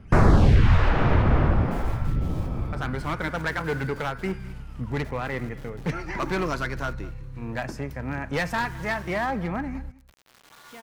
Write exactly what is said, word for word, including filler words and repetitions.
Pas sambil sholat ternyata mereka udah duduk rapi, gue dikeluarin gitu. Tapi lu nggak sakit hati? Enggak sih, karena ya sakit ya, ya gimana ya?